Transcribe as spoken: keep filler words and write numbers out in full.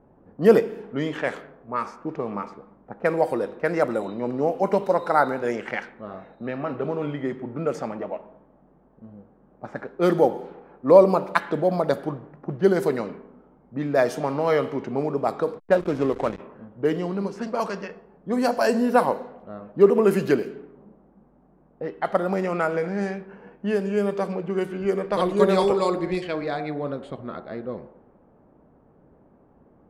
ñële lu ñuy xeex masse tout un masse la te kenn waxu leen kenn yablewul ñoom ñoo autoproclamé dañuy xeex mais man dama doon liggéey pour dundal sama njaboot parce que heure boobu loolu ma acte boobu ma def pour pour jëlee fa ñooñu billaay su ma nooyoon tuuti Mamadou Ba tel que je le connais day ñëw ne ma sëñ Babacar Dieng yow yaa bàyyi ñuy taxaw yow dama la fi jëlee et après damay ñëw naan leen yéen yéen a tax ma jóge fi yéen a taxal kon yow loolu bi muy xew yaa ngi woon ak soxna ak ay doom